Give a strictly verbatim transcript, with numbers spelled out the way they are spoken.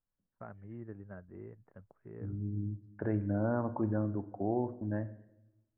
Família ali na dele, tranquilo. E treinando, cuidando do corpo, né?